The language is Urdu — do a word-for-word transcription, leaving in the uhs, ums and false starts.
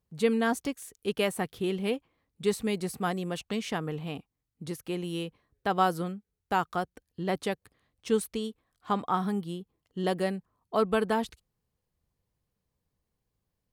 جمناسٹکس ایک ایسا کھیل ہے جس میں جسمانی مشقیں شامل ہیں جس کے لیے توازن، طاقت، لچک، چستی، ہم آہنگی، لگن اور برداشت